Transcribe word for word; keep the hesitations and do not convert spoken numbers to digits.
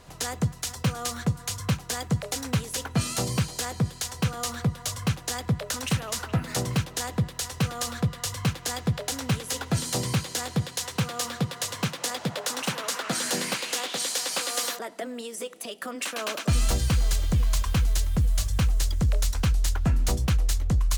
Let the music take control.